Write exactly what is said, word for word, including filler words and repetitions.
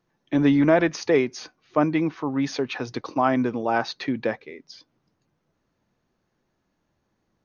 In the United States, funding for research has declined in the last two decades.